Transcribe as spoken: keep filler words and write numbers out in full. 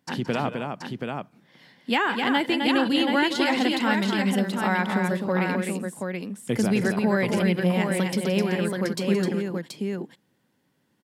Keep it up, keep it up, keep it up. Yeah, yeah, and I think, and you know, we, we're actually ahead of time in terms of our actual recordings. Because we record in advance. Like today, we're going to record two.